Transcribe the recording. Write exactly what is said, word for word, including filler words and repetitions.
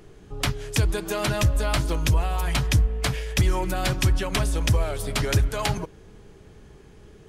C'était un after somebody. Ni on a un peu de moi somewhere, c'est que les tombes.